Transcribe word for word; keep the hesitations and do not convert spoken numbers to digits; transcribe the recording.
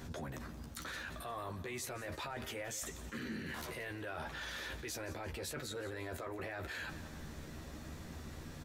appointed. Um, based on that podcast and uh, based on that podcast episode, everything I thought it would have.